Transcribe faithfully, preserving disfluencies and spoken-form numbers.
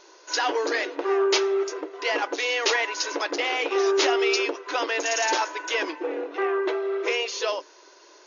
I was ready. That I've been ready since my dad used to tell me he was coming to the house to get me. He ain't show up.